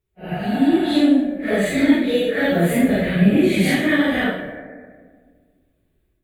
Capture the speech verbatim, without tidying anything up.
क्यों customer cake का वजन बताने में झिझक रहा था।